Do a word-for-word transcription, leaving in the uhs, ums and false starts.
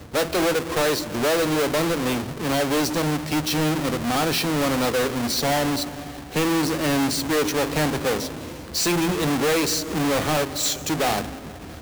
Let the word of Christ dwell in you abundantly, in all wisdom, teaching and admonishing one another in psalms, hymns, and spiritual canticles, singing in grace in your hearts to God.